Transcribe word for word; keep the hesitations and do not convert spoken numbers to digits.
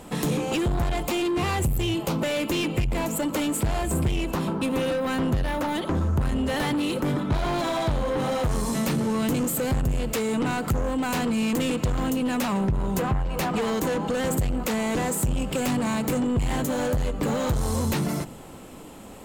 You are the thing I see, baby, pick up something so sleep. You be the one that I want, one that I need. Oh, warning Saturday, my cool, my name, don't need no more. You're the blessing that I seek and I can never let go.